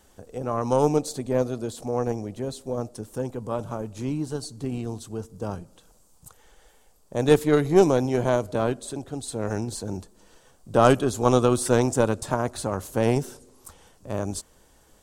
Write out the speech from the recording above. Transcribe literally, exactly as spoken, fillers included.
In our moments together this morning, we just want to think about how Jesus deals with doubt. And if you're human, you have doubts and concerns, and doubt is one of those things that attacks our faith. And